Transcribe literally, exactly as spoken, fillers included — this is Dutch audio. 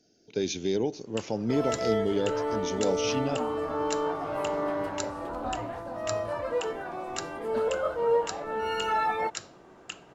op deze wereld, waarvan meer dan één miljard in zowel China